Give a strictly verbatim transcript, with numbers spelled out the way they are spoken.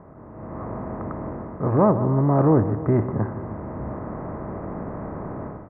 Роза на морозе песня.